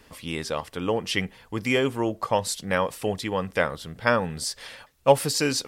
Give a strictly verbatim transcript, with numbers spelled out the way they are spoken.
years after launching, with the overall cost now at forty-one thousand pounds. Officers